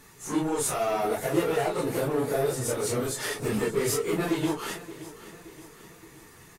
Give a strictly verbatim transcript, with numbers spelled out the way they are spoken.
Fuimos a la calle Real, donde quedaron ubicadas las instalaciones del D P S en Anillo.